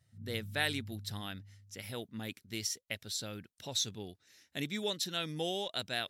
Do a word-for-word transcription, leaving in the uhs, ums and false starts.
their valuable time to help make this episode possible. And if you want to know more about